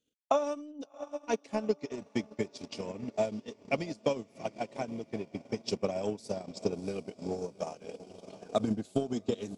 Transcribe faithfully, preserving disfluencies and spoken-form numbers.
Um, I can look at it big picture, John. Um, it, I mean, it's both. I, I can look at it big picture, but I also am still a little bit raw about it. I mean, before we get into